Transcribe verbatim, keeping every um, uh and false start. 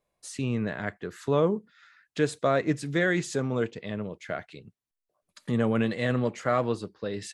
seeing the active flow just by, it's very similar to animal tracking. You know, when an animal travels a place,